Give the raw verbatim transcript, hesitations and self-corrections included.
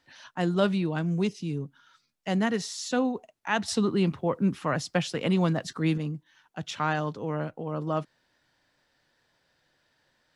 I love you. I'm with you. And that is so absolutely important for especially anyone that's grieving a child or, or a loved